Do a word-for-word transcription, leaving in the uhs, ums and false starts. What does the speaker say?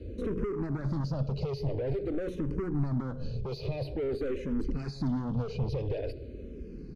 The most important number, I think it's not the case number. I think the most important number is hospitalizations, I C U admissions, and deaths.